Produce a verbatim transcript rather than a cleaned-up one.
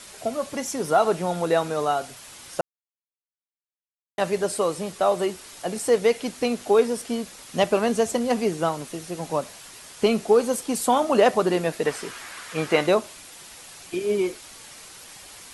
Como eu precisava de uma mulher ao meu lado. Sabe? Minha vida sozinho e tal. Aí, ali você vê que tem coisas que, né, pelo menos essa é a minha visão, não sei se você concorda. Tem coisas que só uma mulher poderia me oferecer. Entendeu? E